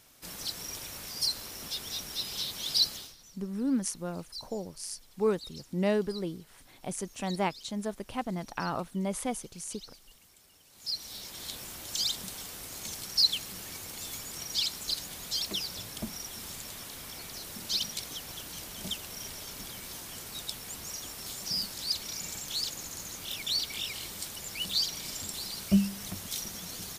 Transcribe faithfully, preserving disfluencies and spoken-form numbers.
The rumours were, of course, worthy of no belief, as the transactions of the cabinet are of necessity secret.